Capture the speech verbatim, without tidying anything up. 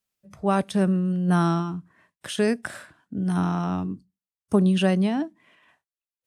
płaczem na krzyk, na poniżenie,